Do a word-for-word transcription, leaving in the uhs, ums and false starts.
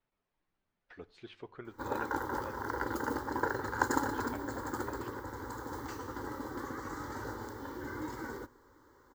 Plötzlich verkündete seine Mutter